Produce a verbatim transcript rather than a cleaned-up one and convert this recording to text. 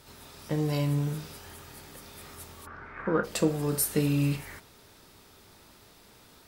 and then pull it towards the